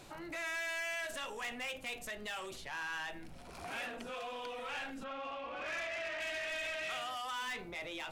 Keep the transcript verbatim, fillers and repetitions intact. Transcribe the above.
When they takes a notion. Renzo, Renzo, hey! Oh, I'm Eddie.